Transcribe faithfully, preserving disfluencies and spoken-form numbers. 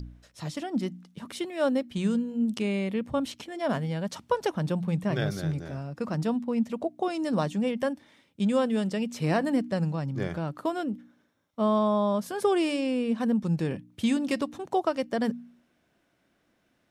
사실은 이제 혁신위원회 비윤계를 포함시키느냐 마느냐가 첫 번째 관전 포인트 아니었습니까? 네네네. 그 관전 포인트를 꼽고 있는 와중에 일단 인유한 위원장이 제안은 했다는 거 아닙니까? 네. 그거는 어, 쓴소리 하는 분들 비윤계도 품고 가겠다는